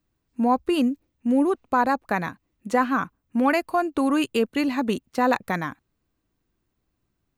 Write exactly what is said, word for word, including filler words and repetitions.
ᱢᱚᱯᱤᱱ ᱢᱩᱬᱩᱫ ᱯᱟᱨᱟᱵᱽ ᱠᱟᱱᱟ ᱡᱟᱦᱟᱸ ᱢᱚᱬᱮ ᱠᱷᱚᱱ ᱛᱩᱨᱩᱭ ᱮᱯᱨᱤᱞ ᱦᱟᱹᱵᱤᱡ ᱪᱟᱞᱟᱜ ᱠᱟᱱᱟ ᱾